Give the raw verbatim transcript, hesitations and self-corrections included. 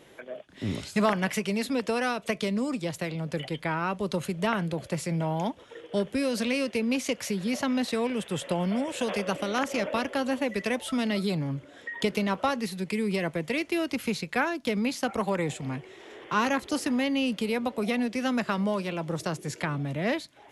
Λοιπόν, να ξεκινήσουμε τώρα από τα καινούργια στα ελληνοτουρκικά, από το Φιντάν το χτεσινό, ο οποίος λέει ότι εμείς εξηγήσαμε σε όλους τους τόνους ότι τα θαλάσσια πάρκα δεν θα επιτρέψουμε να γίνουν. Και την απάντηση του κυρίου Γεραπετρίτη ότι φυσικά και εμείς θα προχωρήσουμε. Άρα αυτό σημαίνει, η κυρία Μπακογιάννη, ότι είδαμε χαμόγελα μπροστά στις κάμερες.